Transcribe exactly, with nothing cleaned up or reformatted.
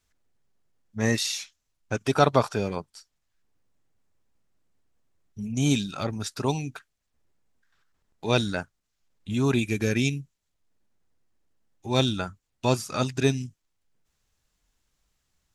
ماشي. هديك اربع اختيارات. نيل ارمسترونج، ولا يوري جاجارين، ولا باز الدرين،